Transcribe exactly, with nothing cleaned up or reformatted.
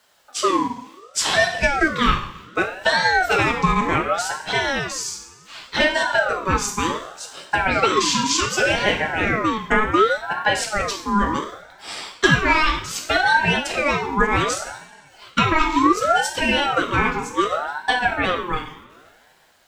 Relationships that I have around me are the best friends for me. Alright, spin on me to the rest. I'm not using this to get the life is good and the real one.